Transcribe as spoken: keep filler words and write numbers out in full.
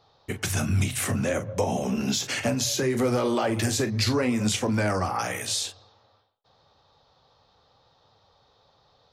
Rip the meat from their bones and savor the light as it drains from their eyes.